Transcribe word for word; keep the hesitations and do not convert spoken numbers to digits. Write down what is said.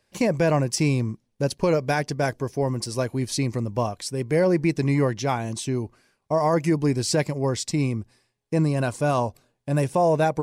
Can't bet on a team that's put up back-to-back performances like we've seen from the Bucs. They barely beat the New York Giants, who are arguably the second worst team in the N F L, and they follow that